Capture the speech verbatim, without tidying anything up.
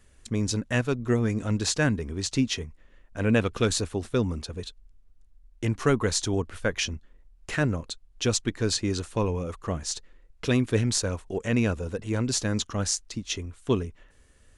It means an ever-growing understanding of his teaching and an ever-closer fulfillment of it. In progress toward perfection, cannot, just because he is a follower of Christ, claim for himself or any other that he understands Christ's teaching fully